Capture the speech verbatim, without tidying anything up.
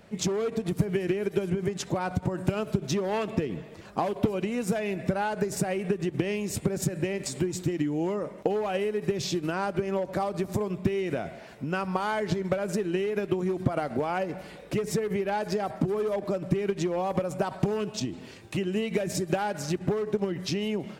vinte e oito de fevereiro de dois mil e vinte e quatro, portanto, de ontem, autoriza a entrada e saída de bens procedentes do exterior ou a ele destinado em local de fronteira, na margem brasileira do Rio Paraguai, que servirá de apoio ao canteiro de obras da ponte, que liga as cidades de Porto Murtinho